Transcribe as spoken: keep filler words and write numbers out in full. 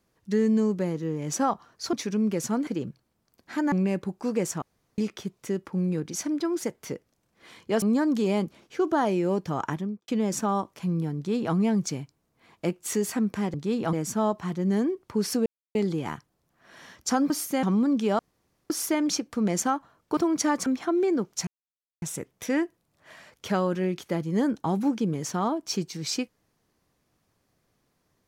르누베르에서 소주름 개선 크림, 하나동네 복국에서 밀키트 복요리 삼 종 세트, 여성년기엔 휴바이오 더 아름퀸에서 갱년기 영양제, 엑스 삼십팔 기 영에서 바르는 보스웰리아, 전보쌤 전문기업 보쌤 식품에서 꽃홍차 참 현미녹차 세트, 겨울을 기다리는 어부김에서 지주식